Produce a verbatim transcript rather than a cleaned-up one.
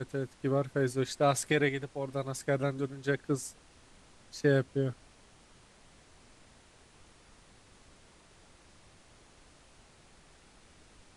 Evet evet, kibar Feyzo işte askere gidip oradan askerden dönünce kız şey yapıyor.